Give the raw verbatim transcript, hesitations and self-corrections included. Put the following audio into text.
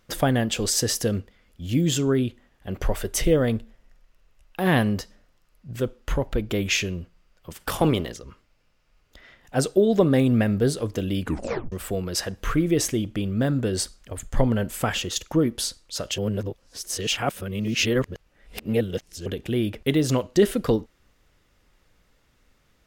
financial system, usury and profiteering, and the propagation of communism. As all the main members of the League of Reformers had previously been members of prominent fascist groups, such as the League, it is not difficult